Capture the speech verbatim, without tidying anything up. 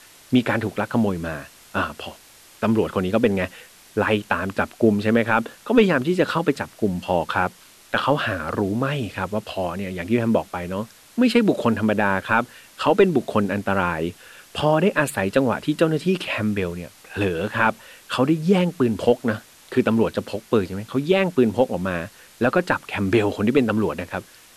มีการถูกลักขโมยมาอ่าพอตำรวจคนนี้ก็เป็นไงไล่ตามจับกุมใช่ไหมครับก็พยายามที่จะเข้าไปจับกุมพอครับแต่เขาหารู้ไม่ครับว่าพอเนี่ยอย่างที่แฮมบอกไปเนาะไม่ใช่บุคคลธรรมดาครับเขาเป็นบุคคลอันตรายพอได้อาศัยจังหวะที่เจ้าหน้าที่แคมเบลเนี่ยเผลอครับเขาได้แย่งปืนพกนะคือตำรวจจะพกปืนใช่ไหมเขาแย่งปืนพกออกมาแล้วก็จับแคมเบลคนที่เป็นตำรวจนะครับ